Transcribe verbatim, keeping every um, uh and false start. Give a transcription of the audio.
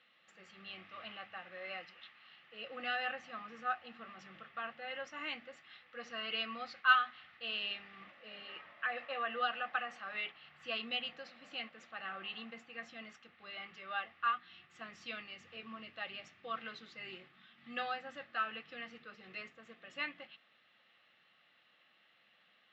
abastecimiento en la tarde de ayer. Eh, una vez recibamos esa información por parte de los agentes, procederemos a, eh, eh, a evaluarla para saber si hay méritos suficientes para abrir investigaciones que puedan llevar a sanciones eh, monetarias por lo sucedido. No es aceptable que una situación de esta se presente.